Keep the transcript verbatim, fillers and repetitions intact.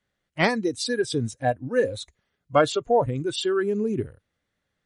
and its citizens at risk by supporting the Syrian leader.